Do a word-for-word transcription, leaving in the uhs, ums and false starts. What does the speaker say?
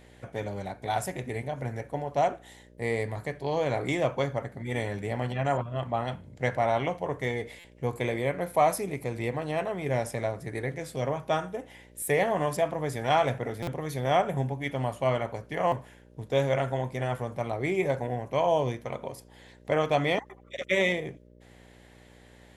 de lo de la clase que tienen que aprender como tal, eh, más que todo de la vida, pues, para que miren, el día de mañana van a, van a prepararlos porque lo que le viene no es fácil y que el día de mañana, mira, se, la, se tienen que sudar bastante, sean o no sean profesionales, pero si son profesionales es un poquito más suave la cuestión. Ustedes verán cómo quieren afrontar la vida, cómo todo y toda la cosa. Pero también... eh,